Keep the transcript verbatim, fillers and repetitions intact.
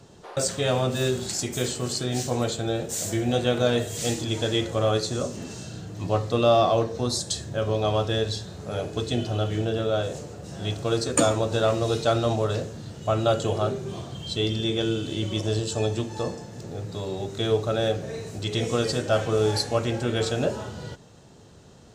আজকে আমাদের সিক্রেট সোর্সের ইনফরমেশনে বিভিন্ন জায়গায় এন্টিলিকা রেড করা হয়েছিল। বটতলা আউটপোস্ট এবং আমাদের পশ্চিম থানা বিভিন্ন জায়গায় রেড করেছে। তার মধ্যে রামনগর চার নম্বরে পান্না চৌহান, সেই ইলিগেল এই বিজনেসের সঙ্গে যুক্ত, তো ওকে ওখানে ডিটেন করেছে। তারপরে স্পট ইন্টারোগেশনে